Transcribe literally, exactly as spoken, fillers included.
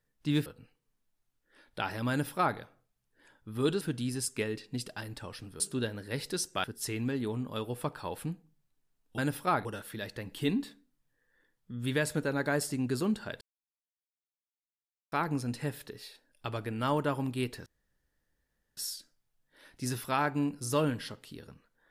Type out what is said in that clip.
die wir würden. Daher meine Frage: Würdest du für dieses Geld nicht eintauschen, würdest du dein rechtes Bein für zehn Millionen Euro verkaufen? Meine Frage: Oder vielleicht dein Kind? Wie wär's mit deiner geistigen Gesundheit? Fragen sind heftig, aber genau darum geht es. Diese Fragen sollen schockieren.